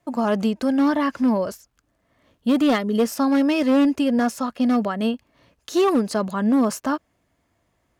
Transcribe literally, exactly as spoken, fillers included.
घर धितो नराख्नुहोस्। यदि हामीले समयमै ऋण तिर्न सकेनौँ भने के हुन्छ भन्नुहोस् त?